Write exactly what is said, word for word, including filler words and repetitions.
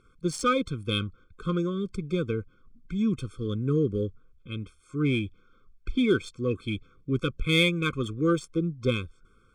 The sight of them coming all together, beautiful and noble and free, pierced Loki with a pang that was worse than death.